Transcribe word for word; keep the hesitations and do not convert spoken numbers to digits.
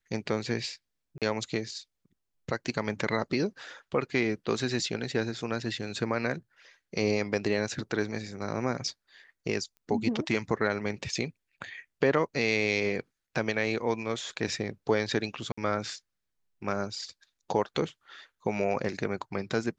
Entonces, digamos que es prácticamente rápido, porque doce sesiones, si haces una sesión semanal, eh, vendrían a ser tres meses nada más. Es poquito Ujú. tiempo realmente, ¿sí? Pero eh, también hay unos que se pueden ser incluso más, más cortos, como el que me comentas de